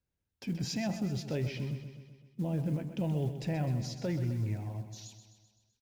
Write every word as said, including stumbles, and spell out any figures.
To the south of the station lie the Macdonald Town stabling yards.